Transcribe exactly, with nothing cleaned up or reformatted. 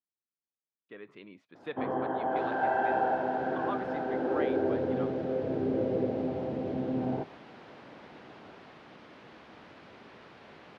get into any specifics, but do you feel like it's been obviously it's been great, but you know